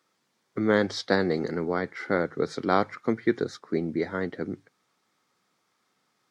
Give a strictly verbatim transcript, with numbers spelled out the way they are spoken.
A man standing in a white shirt with a large computer screen behind him.